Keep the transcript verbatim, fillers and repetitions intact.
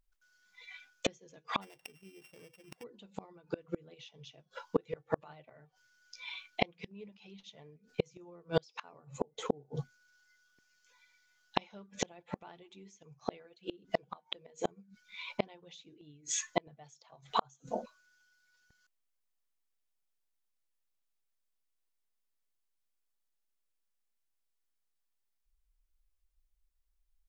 This is a chronic disease, so it's important to form a good relationship with your provider. And communication is your most powerful tool. I hope that I provided you some clarity and optimism, and I wish you ease and the best health possible.